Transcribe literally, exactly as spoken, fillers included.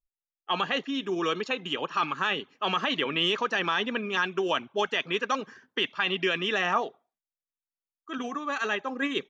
เอามาให้พี่ดูเลยไม่ใช่เดี๋ยวทำให้เอามาให้เดี๋ยวนี้เข้าใจไหมนี่มันงานด่วนโปรเจกต์นี้จะต้องปิดภายในเดือนนี้แล้วก็รู้ด้วยว่าอะไรต้องรีบ